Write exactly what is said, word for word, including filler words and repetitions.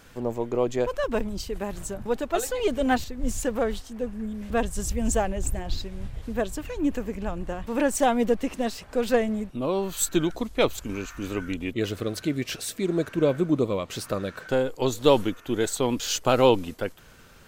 w Nowogrodzie. Podoba mi się bardzo, bo to pasuje Ale... do naszej miejscowości, do gminy. Bardzo związane z naszymi i bardzo fajnie to wygląda. Powracamy do tych naszych korzeni. No w stylu kurpiowskim żeśmy zrobili. Jerzy Frąckiewicz z firmy, która wybudowała przystanek. Te ozdoby, które są szparogi, tak